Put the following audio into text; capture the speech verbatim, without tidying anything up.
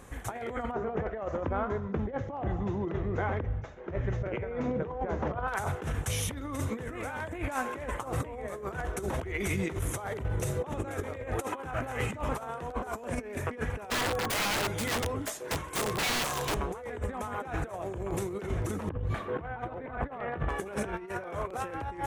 Hay algunos más grosos que otros, ¿ah? diez pop. Es impresionante, muchachos. Sigan, sigan, que esto sigue. Vamos a definir esto con aplausos. Vamos, se despierta. Atención, muchachos. A continuación. Una servilleta, vamos a hacer el